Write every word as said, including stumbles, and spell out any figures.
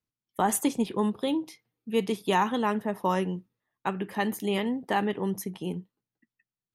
Was dich nicht umbringt, wird dich jahrelang verfolgen, aber du kannst lernen, damit umzugehen.